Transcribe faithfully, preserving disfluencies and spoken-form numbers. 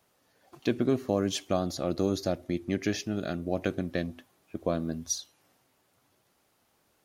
Typical forage plants are those that meet nutritional and water content requirements.